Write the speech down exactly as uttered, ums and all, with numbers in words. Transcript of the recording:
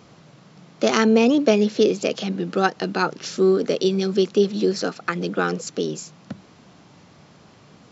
there are many benefits that can be brought about through the innovative use of underground space